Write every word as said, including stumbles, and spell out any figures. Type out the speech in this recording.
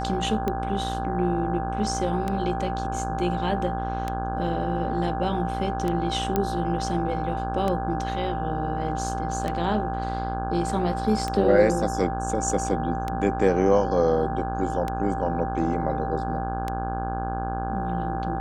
qui me choque au plus, le, le plus, c'est vraiment l'état qui se dégrade. Euh, là-bas, en fait, les choses ne s'améliorent pas, au contraire, euh, elles, elles s'aggravent. Et ça m'attriste. Ouais, euh, ça, se- ça, ça se détériore euh, de plus en plus dans nos pays, malheureusement. Voilà, donc